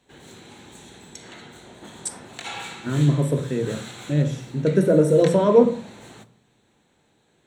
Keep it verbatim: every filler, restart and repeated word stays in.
يا عم حصل خير يعني، ماشي. انت بتسأل اسئله صعبه.